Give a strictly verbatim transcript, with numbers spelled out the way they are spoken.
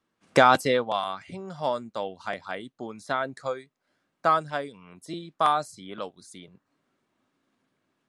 家姐話興漢道係喺半山區，但係唔知巴士路線